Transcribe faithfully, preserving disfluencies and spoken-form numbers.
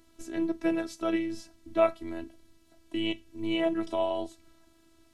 Independent studies document the Neanderthals